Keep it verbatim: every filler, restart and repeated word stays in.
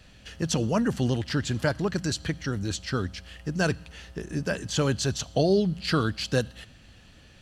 It's a wonderful little church. In fact, look at this picture of this church. Isn't that a, that, so it's it's old church that